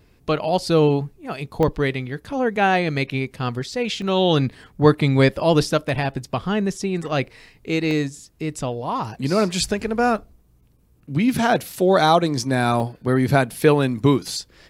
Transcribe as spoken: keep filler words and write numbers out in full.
but also, you know, incorporating your color guy and making it conversational and working with all the stuff that happens behind the scenes. Like, it is, it's a lot. You know what I'm just thinking about? We've had four outings now where we've had fill-in booths.